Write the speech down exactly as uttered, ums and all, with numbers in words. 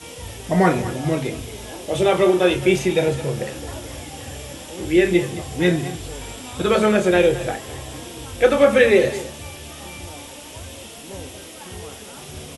Vamos al game, vamos al game. Va a ser una pregunta difícil de responder. Bien difícil, bien difícil. Esto va a ser un escenario extraño. ¿Qué tú preferirías?